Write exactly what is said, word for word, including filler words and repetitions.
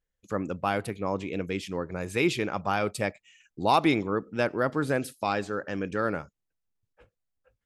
from the Biotechnology Innovation Organization, a biotech lobbying group that represents Pfizer and Moderna.